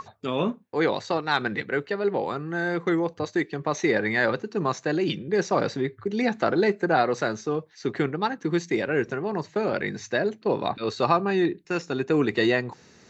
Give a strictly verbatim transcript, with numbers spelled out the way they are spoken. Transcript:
Ja. Och jag sa, nej men det brukar väl vara en sju åtta stycken passeringar. Jag vet inte hur man ställer in det, sa jag. Så vi letade lite där och sen så, så kunde man inte justera det utan det var något förinställt då va. Och så har man ju testat lite olika gäng